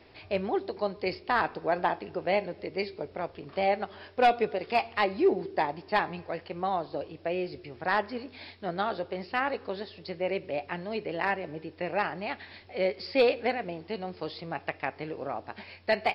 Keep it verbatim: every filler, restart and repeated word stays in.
È molto contestato, guardate, il governo tedesco al proprio interno, proprio perché aiuta, diciamo, in qualche modo i paesi più fragili. Non oso pensare cosa succederebbe a noi dell'area mediterranea eh, se veramente non fossimo attaccate l'Europa. Tant'è